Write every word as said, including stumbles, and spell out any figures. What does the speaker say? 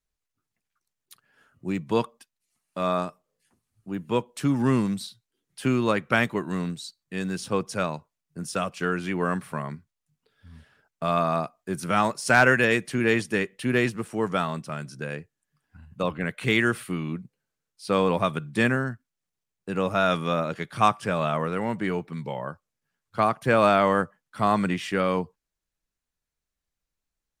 we booked uh, we booked two rooms, two like banquet rooms in this hotel in South Jersey, where I'm from. Uh, it's val- Saturday, two days day, two days before Valentine's Day. They're going to cater food, so it'll have a dinner. It'll have uh, like a cocktail hour. There won't be open bar. Cocktail hour, comedy show,